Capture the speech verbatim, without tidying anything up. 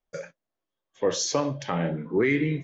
for some time waiting